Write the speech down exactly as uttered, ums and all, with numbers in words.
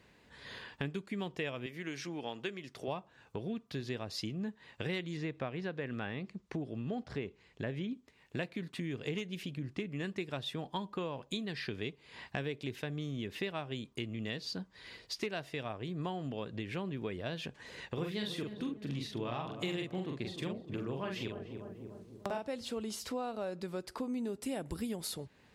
Un documentaire avait vu le jour en deux mille trois, Routes et Racines, réalisé par Isabelle Mainck pour montrer la vie, la culture et les difficultés d'une intégration encore inachevée avec les familles Ferrari et Nunes. Stella Ferrari, membre des gens du voyage, revient sur toute l'histoire et répond aux questions de Laura Giraud. Un rappel sur l'histoire de votre communauté à Briançon.